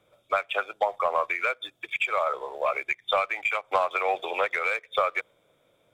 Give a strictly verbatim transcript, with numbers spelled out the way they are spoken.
Mərkəzi Bank qanadı ilə ciddi fikir ayrılığı var idi. İqtisadi İnkişaf Naziri olduğuna görə iqtisadiyyat